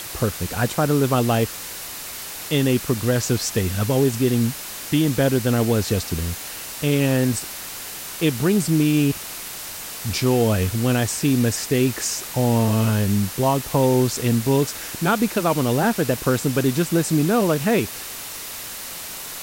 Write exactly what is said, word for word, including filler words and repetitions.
perfect. I try to live my life in a progressive state. I'm always getting, being better than I was yesterday. And it brings me joy when I see mistakes on blog posts and books, not because I want to laugh at that person, but it just lets me know like, hey,